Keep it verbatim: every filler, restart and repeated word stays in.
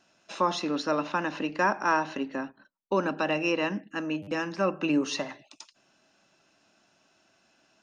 Fòssils d'elefant africà a Àfrica, on aparegueren a mitjans del Pliocè.